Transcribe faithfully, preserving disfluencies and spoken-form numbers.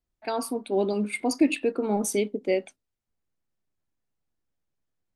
Chacun à son tour. Donc, je pense que tu peux commencer peut-être.